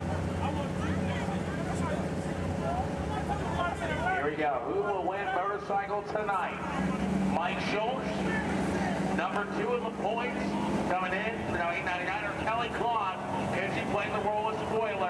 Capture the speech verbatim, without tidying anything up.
Here we go. Who will win motorcycle tonight? Mike Schultz, number two in the points, coming in for eight ninety-nine, or Kelly Claude, because he played the role of spoiler.